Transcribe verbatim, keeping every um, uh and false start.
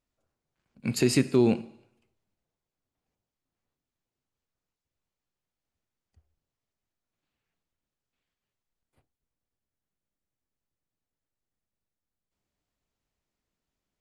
Não sei se tu.